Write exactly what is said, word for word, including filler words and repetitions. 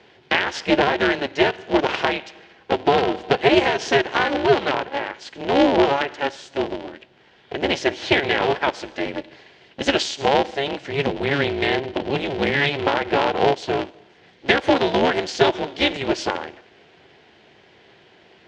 Ask it either in the depth or the height above. But Ahaz said, I will not ask, nor will I test the Lord. And then he said, Hear now, O house of David, is it a small thing for you to weary men, but will you weary my God also? Therefore the Lord himself will give you a sign.